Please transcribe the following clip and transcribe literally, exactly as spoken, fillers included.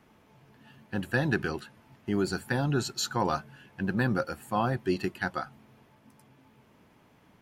At Vanderbilt, he was a Founders Scholar and a member of Phi Beta Kappa.